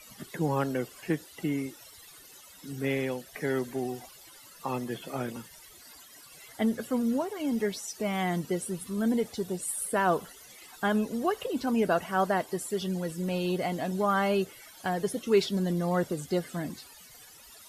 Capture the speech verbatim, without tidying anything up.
two hundred fifty male caribou on this island. And from what I understand, this is limited to the south. Um, what can you tell me about how that decision was made and, and why uh, the situation in the north is different?